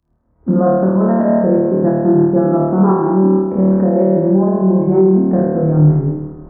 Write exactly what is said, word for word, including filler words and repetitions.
La segona característica essencial del fenomen és que és molt homogeni territorialment.